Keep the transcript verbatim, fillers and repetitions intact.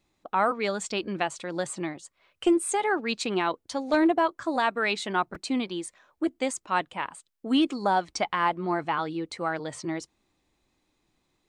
Our real estate investor listeners, consider reaching out to learn about collaboration opportunities with this podcast. We'd love to add more value to our listeners.